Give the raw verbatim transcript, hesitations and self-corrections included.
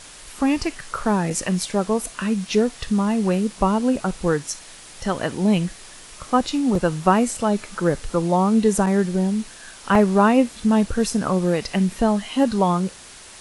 frantic cries and struggles, I jerked my way bodily upwards, till at length, clutching with a vice-like grip the long-desired rim, I writhed my person over it and fell headlong